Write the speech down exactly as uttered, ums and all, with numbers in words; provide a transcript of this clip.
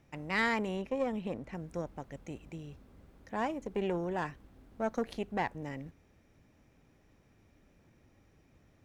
อันหน้านี้ก็ยังเห็นทำตัวปกติดีใครจะไปรู้ล่ะว่าเขาคิดแบบนั้น